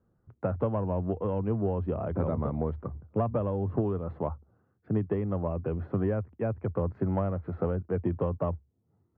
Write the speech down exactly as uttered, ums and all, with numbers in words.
Tästä on varmaan vu- on jo vuosia aikaa. Tätä mä en muista. Lapella uusi huulirasva. Se niiden innovaatio, missä oli jät- jätkä tuota siinä mainoksessa veti tuota